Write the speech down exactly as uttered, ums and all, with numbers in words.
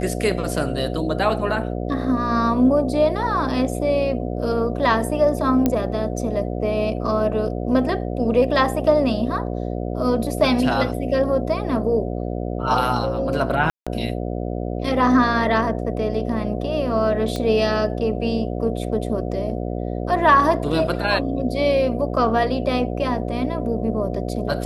किसके पसंद है, तुम बताओ थोड़ा। हाँ, मुझे ना ऐसे क्लासिकल सॉन्ग ज्यादा अच्छे लगते हैं, और मतलब पूरे क्लासिकल नहीं, हाँ, अ, जो सेमी अच्छा। क्लासिकल होते हैं ना वो। हाँ मतलब और राहत के। रहा राहत फतेह अली खान के और श्रेया के भी कुछ कुछ होते हैं। और राहत के तुम्हें पता ना है। मुझे वो कव्वाली टाइप के आते हैं ना, वो भी बहुत अच्छे लगते